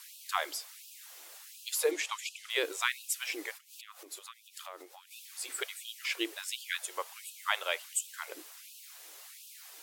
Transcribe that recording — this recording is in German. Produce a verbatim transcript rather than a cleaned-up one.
Times. Aus der Impfstoffstudie seien inzwischen genug Daten zusammengetragen worden, um sie für die vorgeschriebene Sicherheitsüberprüfung einreichen zu können.